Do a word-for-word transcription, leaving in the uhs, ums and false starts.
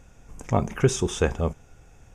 like the crystal setup.